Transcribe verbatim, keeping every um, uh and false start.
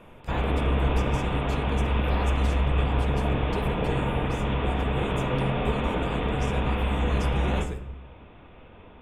Package pickups consider cheapest and fastest shipping options from different carriers, with rates up to eighty-nine percent off U S P S.